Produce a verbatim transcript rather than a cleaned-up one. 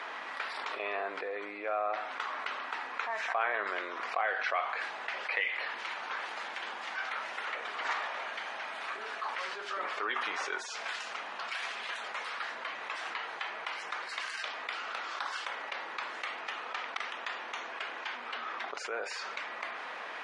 and a uh, fireman fire truck cake. In three pieces. What's this?